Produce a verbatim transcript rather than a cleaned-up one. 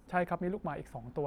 ใช่ครับมีลูกหมาอีกสองตัว